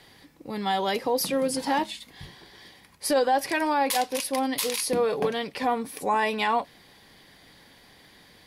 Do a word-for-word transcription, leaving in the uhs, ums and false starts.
when my leg holster was attached. So that's kind of why I got this one, is so it wouldn't come flying out.